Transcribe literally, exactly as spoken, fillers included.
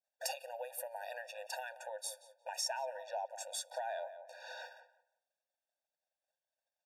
taken away from my energy and time towards my salary job, which was cryo.